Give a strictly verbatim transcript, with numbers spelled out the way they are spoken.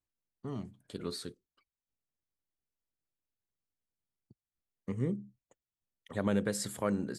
Hm, okay, lustig. Mhm. Ja, meine beste Freundin ist